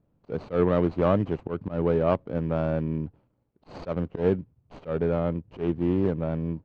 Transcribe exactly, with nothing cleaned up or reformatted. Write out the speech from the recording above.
I started when I was young, just worked my way up, and then seventh grade started on J V, and then